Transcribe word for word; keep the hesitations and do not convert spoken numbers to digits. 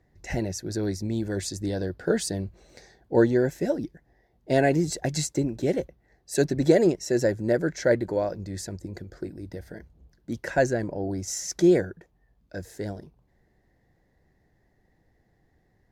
tennis was always me versus the other person, or you're a failure. And I just, I just didn't get it. So at the beginning, it says, I've never tried to go out and do something completely different because I'm always scared of failing.